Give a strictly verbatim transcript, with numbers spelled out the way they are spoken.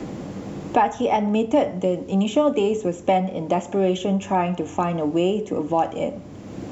But he admitted the initial days were spent in desperation trying to find a way to avoid it.